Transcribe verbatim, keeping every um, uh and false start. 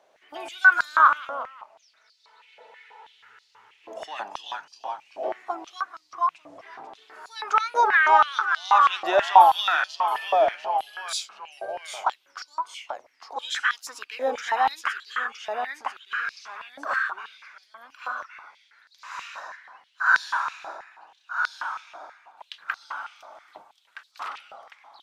你干嘛？换装，换装，换装，换装干嘛呀？万圣节上会，上会，上会，换装，换装，你是怕自己被认出来让人打，认出来让人打，认出来让人打。